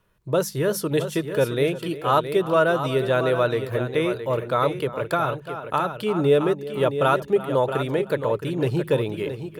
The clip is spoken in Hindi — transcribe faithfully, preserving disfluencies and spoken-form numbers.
बस यह सुनिश्चित कर लें कि आपके द्वारा दिए जाने वाले घंटे और काम के प्रकार आपकी नियमित या प्राथमिक नौकरी में कटौती नहीं करेंगे।